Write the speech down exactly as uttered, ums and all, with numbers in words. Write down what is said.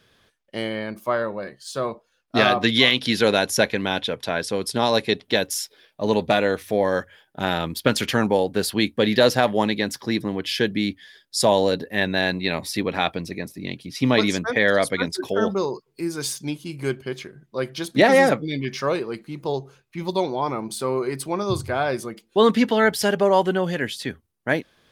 and fire away. So yeah, um, the Yankees are that second matchup, Ty. So it's not like it gets a little better for um, Spencer Turnbull this week, but he does have one against Cleveland, which should be solid. And then, you know, see what happens against the Yankees. He might but even Spencer, pair up Spencer against Cole. Turnbull is a sneaky good pitcher. Like just because yeah, yeah. he's in Detroit, like people, people don't want him. So it's one of those guys like, well, and people are upset about all the no hitters too, right?